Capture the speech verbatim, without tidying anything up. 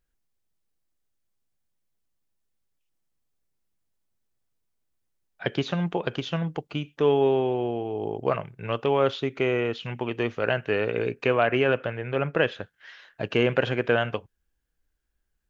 Aquí son un po- aquí son un poquito, bueno, no te voy a decir que son un poquito diferentes, eh, que varía dependiendo de la empresa. Aquí hay empresas que te dan dos.